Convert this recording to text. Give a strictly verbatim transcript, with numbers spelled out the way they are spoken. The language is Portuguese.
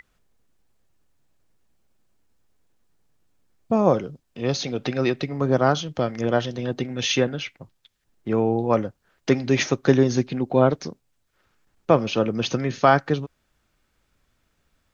Pá, olha, é assim, eu tenho ali, eu tenho uma garagem, pá, a minha garagem tem, tem umas cenas, pá. Eu, olha, tenho dois facalhões aqui no quarto, pá, mas olha, mas também facas,